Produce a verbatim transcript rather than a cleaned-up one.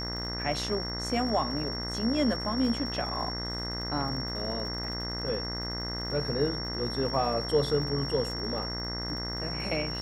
还是先往有经验的方面去找？嗯，哦，对，那可能有句话，做生不如做熟嘛。对，